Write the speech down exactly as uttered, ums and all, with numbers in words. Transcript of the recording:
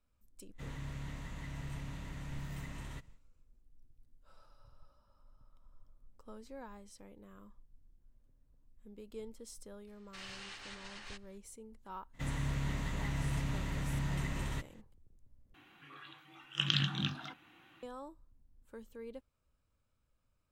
Deep. Close your eyes right now and begin to still your mind from all of the racing thoughts and just focus on breathing. Inhale for three to